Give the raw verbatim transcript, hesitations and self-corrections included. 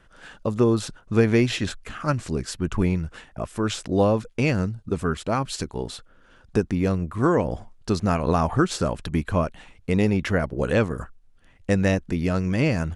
of those vivacious conflicts between a first love and the first obstacles, that the young girl does not allow herself to be caught in any trap whatever, and that the young man